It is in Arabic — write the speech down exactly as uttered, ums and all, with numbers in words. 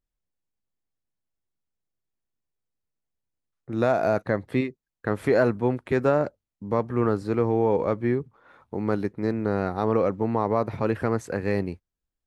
لا، كان في كان في ألبوم كده بابلو نزله هو وابيو. هما الاتنين آه، عملوا ألبوم مع بعض حوالي خمس اغاني.